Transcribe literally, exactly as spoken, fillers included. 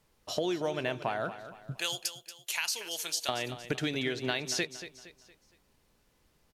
Holy Roman Empire built Castle Wolfenstein between the years nine six